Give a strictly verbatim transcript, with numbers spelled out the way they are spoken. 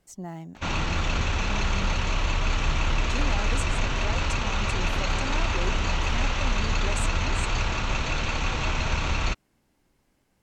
Name. Do you know this is a great time to reflect on our week and count the many blessings